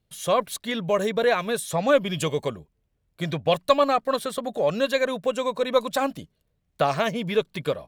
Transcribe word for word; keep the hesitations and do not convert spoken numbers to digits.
Soft skill ବଢ଼େଇବାରେ ଆମେ ସମୟ ବିନିଯୋଗ କଲୁ, କିନ୍ତୁ ବର୍ତ୍ତମାନ ଆପଣ ସେସବୁକୁ ଅନ୍ୟ ଜାଗାରେ ଉପଯୋଗ କରିବାକୁ ଚାହାଁନ୍ତି, ତାହା ହିଁ ବିରକ୍ତିକର।